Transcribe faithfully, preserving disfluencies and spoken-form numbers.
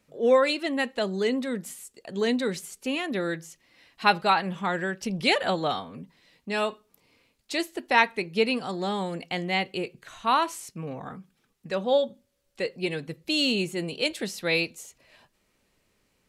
Or even that the lenders, lenders' standards have gotten harder to get a loan. No, just the fact that getting a loan and that it costs more, the whole, the, you know, the fees and the interest rates,